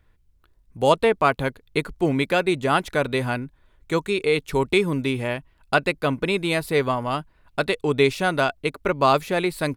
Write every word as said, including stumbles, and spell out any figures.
ਬਹੁਤੇ ਪਾਠਕ ਇੱਕ ਭੂਮਿਕਾ ਦੀ ਜਾਂਚ ਕਰਦੇ ਹਨ ਕਿਉਂਕਿ ਇਹ ਛੋਟੀ ਹੁੰਦੀ ਹੈ ਅਤੇ ਕੰਪਨੀ ਦੀਆਂ ਸੇਵਾਵਾਂ ਅਤੇ ਉਦੇਸ਼ਾਂ ਦਾ ਇੱਕ ਪ੍ਰਭਾਵਸ਼ਾਲੀ ਸੰਕੇਤ ਦਿੰਦੀ ਹੈ।